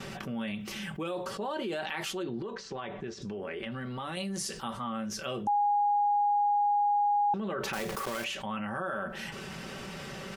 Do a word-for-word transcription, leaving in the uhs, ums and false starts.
point. Well, Claudia actually looks like this boy and reminds Hans of similar type crush on her.